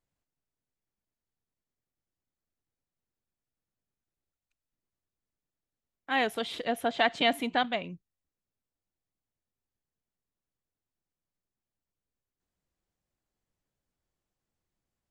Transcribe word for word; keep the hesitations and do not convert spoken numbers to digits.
Ah, eu sou, ch- eu sou chatinha assim também.